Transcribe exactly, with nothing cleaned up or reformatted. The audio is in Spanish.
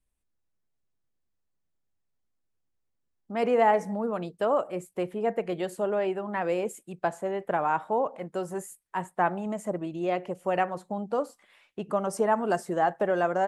Mérida es muy bonito. Este, fíjate que yo solo he ido una vez y pasé de trabajo, entonces hasta a mí me serviría que fuéramos juntos y conociéramos la ciudad, pero la verdad